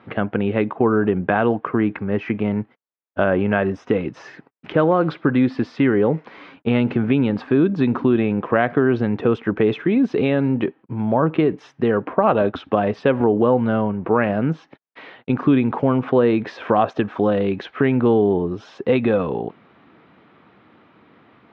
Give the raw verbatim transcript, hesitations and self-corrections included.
company headquartered in Battle Creek, Michigan, uh, United States. Kellogg's produces cereal and convenience foods, including crackers and toaster pastries, and markets their products by several well-known brands, including Corn Flakes, Frosted Flakes, Pringles, Eggo,